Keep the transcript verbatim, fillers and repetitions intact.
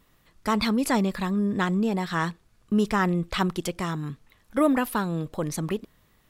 การทำวิจัยในครั้งนั้นเนี่ยนะคะมีการทำกิจกรรมร่วมรับฟังผลสัมฤทธิ์